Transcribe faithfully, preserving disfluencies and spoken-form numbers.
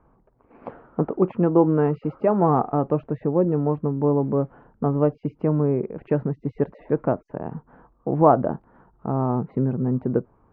Это очень удобная система, а то, что сегодня можно было бы назвать системой, в частности, сертификация, вада, Всемирная антидопинговая